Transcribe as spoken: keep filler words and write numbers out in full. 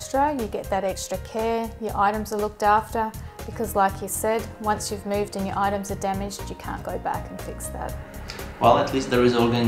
extra, you get that extra care, your items are looked after, because like you said, once you've moved and your items are damaged, you can't go back and fix that. Well, at least there is organization.